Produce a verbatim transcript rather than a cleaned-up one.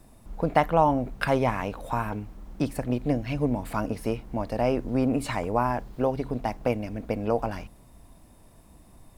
คุณแท็กลองขยายความอีกสักนิดหนึ่งให้คุณหมอฟังอีกสิหมอจะได้วินิจฉัยว่าโรคที่คุณแท็กเป็นเนี่ยมันเป็นโรคอะไร